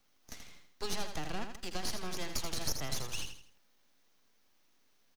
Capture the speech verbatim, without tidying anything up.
Puja al terrat i baixa amb els llençols estesos.